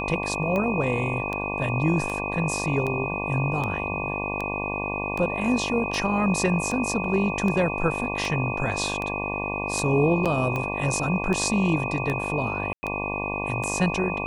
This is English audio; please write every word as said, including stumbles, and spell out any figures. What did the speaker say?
takes more away than youth concealed in thine. But as your charms insensibly to their perfection pressed, so love as unperceived did fly, and centered